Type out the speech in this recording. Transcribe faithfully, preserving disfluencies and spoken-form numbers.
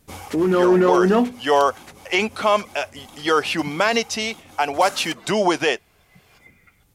Uno, uno, worth, uno. Your income, uh, your humanity, and what you do with it.